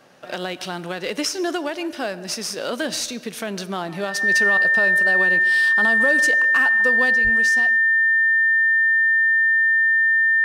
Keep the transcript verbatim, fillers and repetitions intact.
a Lakeland wedding. This is another wedding poem. This is other stupid friends of mine who asked me to write a poem for their wedding, and I wrote it at the wedding reception.